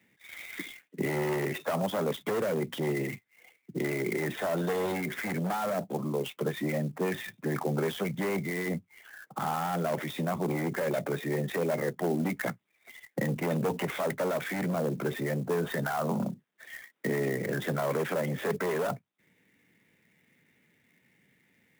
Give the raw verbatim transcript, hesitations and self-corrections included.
Eh, estamos a la espera de que eh, esa ley firmada por los presidentes del Congreso llegue a la Oficina Jurídica de la Presidencia de la República. Entiendo que falta la firma del presidente del Senado, eh, el senador Efraín Cepeda.